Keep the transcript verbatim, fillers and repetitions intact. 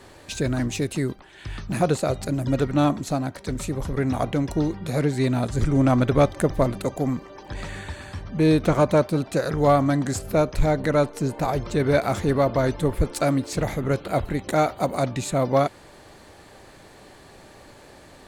اشتينا مشيتيو نحد ساعة أن مدبنا مسانا كتمشي بخبرنا عدمكو دحر زينا زهلونا مدبات كفالتكم بتخطات التعلوى منقستات هاجرات تعجب أخيبا بايتو فتسامي تسرح حبرة أفريقيا أب أديس أبابا